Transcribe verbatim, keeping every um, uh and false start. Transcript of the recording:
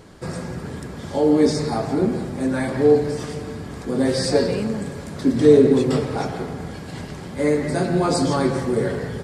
always happen, and I hope what I said today will not happen. And that was my prayer.